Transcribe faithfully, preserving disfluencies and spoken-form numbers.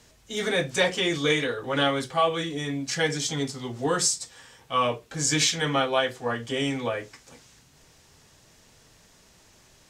even a decade later, when I was probably in transitioning into the worst uh, position in my life where I gained like, like